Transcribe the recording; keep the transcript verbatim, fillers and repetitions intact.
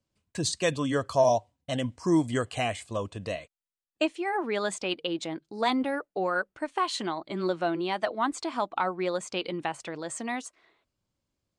to schedule your call and improve your cash flow today. If you're a real estate agent, lender, or professional in Livonia that wants to help our real estate investor listeners,